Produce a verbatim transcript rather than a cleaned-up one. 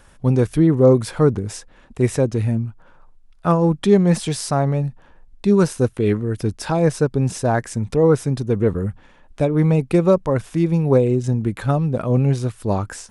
When the three rogues heard this, they said to him, "Oh, dear Mister Simon, do us the favor to tie us up in sacks and throw us into the river, that we may give up our thieving ways and become the owners of flocks."